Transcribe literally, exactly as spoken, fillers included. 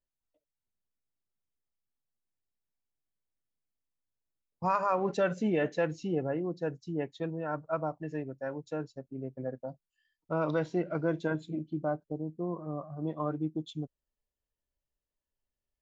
हाँ हाँ, वो चर्च ही है, चर्च ही है भाई, वो चर्च ही है एक्चुअल में। अब अब आपने सही बताया, वो चर्च है पीले कलर का। अ, वैसे अगर चर्च की बात करें तो अ, हमें और भी कुछ